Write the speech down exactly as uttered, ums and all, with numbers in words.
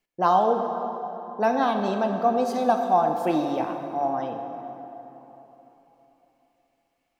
แล้ว แล้วงานนี้มันก็ไม่ใช่ละครฟรีอะออย